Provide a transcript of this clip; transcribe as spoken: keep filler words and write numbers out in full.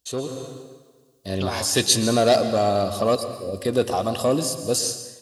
شغل. يعني ما حسيتش ان انا لا بقى خلاص كده تعبان خالص، بس